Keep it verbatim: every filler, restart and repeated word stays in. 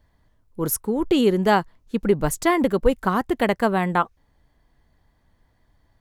ஒரு ஸ்கூட்டி இருந்தா இப்படி பஸ் ஸ்டாண்டுக்கு போய் காத்து கிடக்க வேண்டாம்.